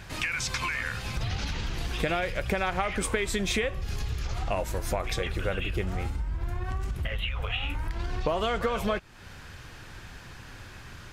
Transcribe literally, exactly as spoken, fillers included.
Get us clear. Can I can I hyperspace in shit? Oh, for fuck's sake, you gotta be kidding me. As you wish. Well, there goes my